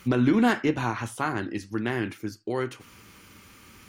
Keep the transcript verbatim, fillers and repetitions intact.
Maulana Ibn Hassan is renowned for his oratory.